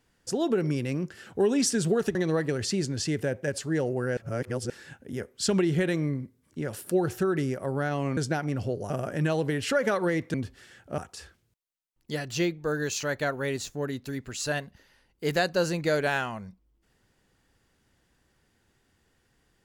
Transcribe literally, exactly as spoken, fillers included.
a little bit of meaning, or at least is worth it in the regular season to see if that that's real. Where uh, you know, somebody hitting you know four thirty around does not mean a whole lot. Uh, an elevated strikeout rate and uh, yeah, Jake Burger's strikeout rate is forty-three percent. If that doesn't go down,